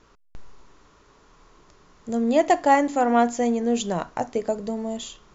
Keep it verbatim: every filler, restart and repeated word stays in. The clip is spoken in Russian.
но мне такая информация не нужна а ты как думаешь